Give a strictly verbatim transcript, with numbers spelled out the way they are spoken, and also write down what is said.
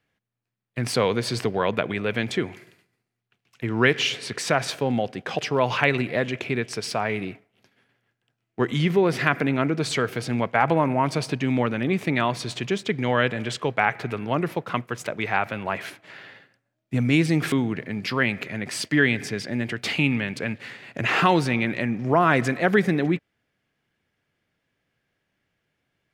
And so this is the world that we live in too. A rich, successful, multicultural, highly educated society where evil is happening under the surface, and what Babylon wants us to do more than anything else is to just ignore it and just go back to the wonderful comforts that we have in life. The amazing food and drink and experiences and entertainment and, and housing and, and rides and everything that we